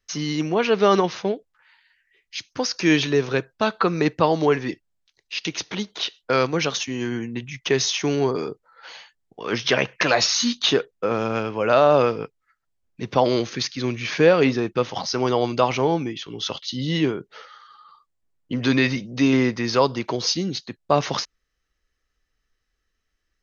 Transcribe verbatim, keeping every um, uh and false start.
Si moi j'avais un enfant, je pense que je l'élèverais pas comme mes parents m'ont élevé. Je t'explique, euh, moi j'ai reçu une éducation, euh, je dirais classique. Euh, voilà, euh, mes parents ont fait ce qu'ils ont dû faire. Ils n'avaient pas forcément énormément d'argent, mais ils s'en ont sortis. Euh, ils me donnaient des, des, des ordres, des consignes. C'était pas forcément